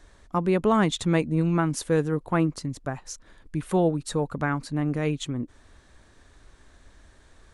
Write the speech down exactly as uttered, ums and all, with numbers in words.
I'll be obliged to make the young man's further acquaintance, Bess, before we talk about an engagement.